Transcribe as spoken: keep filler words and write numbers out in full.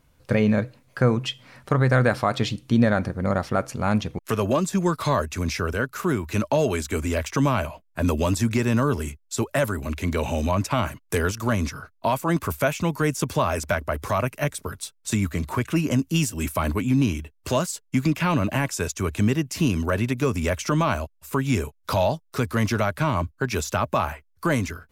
trainer, coach, proprietari de afaceri și tineri antreprenori aflați la început. For the ones who work hard to ensure their crew can always go the extra mile, and the ones who get in early so everyone can go home on time, there's Grainger, offering professional-grade supplies backed by product experts so you can quickly and easily find what you need. Plus, you can count on access to a committed team ready to go the extra mile for you. Call, click Grainger dot com, or just stop by. Grainger,